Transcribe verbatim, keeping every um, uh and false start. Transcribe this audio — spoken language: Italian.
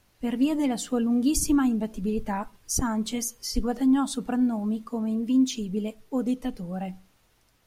Per via della sua lunghissima imbattibilità, Sánchez si guadagnò soprannomi come "invincibile" o "dittatore".